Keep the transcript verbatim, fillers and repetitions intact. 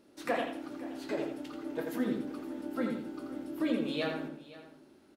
Skype, Skype, the free, free, freemium.